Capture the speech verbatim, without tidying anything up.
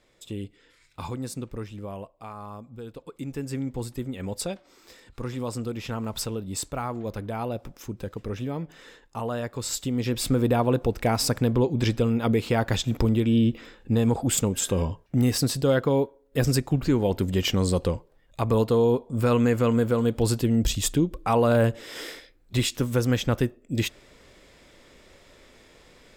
a hodně jsem to prožíval a byly to intenzivní pozitivní emoce. Prožíval jsem to, když nám napsali lidi zprávu a tak dále, furt jako prožívám, ale jako s tím, že jsme vydávali podcast, tak nebylo udržitelné, abych já každý pondělí nemohl usnout z toho. Mě jsem si to jako, já jsem si kultivoval tu vděčnost za to a bylo to velmi, velmi, velmi pozitivní přístup, ale když to vezmeš na ty, když